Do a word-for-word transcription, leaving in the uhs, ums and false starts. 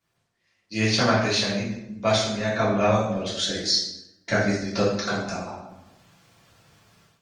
I eixa mateixa nit va somiar que volava com els ocells, que fins i tot cantava.